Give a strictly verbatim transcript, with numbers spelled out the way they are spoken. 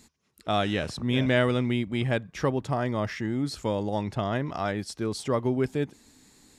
Uh, yes, me yeah. and Marilyn, we, we had trouble tying our shoes for a long time. I still struggle with it.